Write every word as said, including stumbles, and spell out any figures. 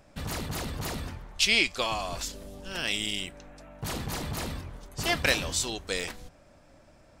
Chicos. Ay. Siempre lo supe.